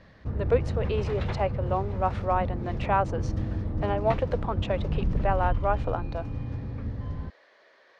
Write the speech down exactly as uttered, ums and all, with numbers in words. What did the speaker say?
The boots were easier to take a long, rough ride in than trousers, and I wanted the poncho to keep the Ballard rifle under.